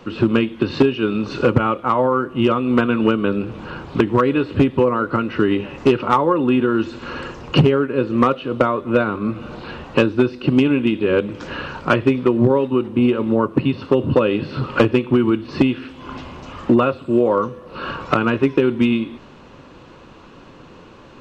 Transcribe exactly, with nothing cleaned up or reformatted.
who make decisions about our young men and women, the greatest people in our country, if our leaders cared as much about them as this community did, I think the world would be a more peaceful place. I think we would see less war, and I think they would be